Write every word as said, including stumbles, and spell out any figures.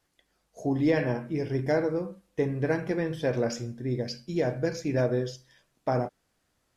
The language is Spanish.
Juliana y Ricardo tendrán que vencer las intrigas y adversidades para